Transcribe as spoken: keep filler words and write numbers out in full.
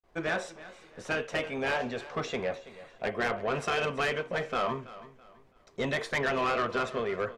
this, instead of taking that and just pushing it, I grab one side of the blade with my thumb, index finger on the lateral adjustment lever,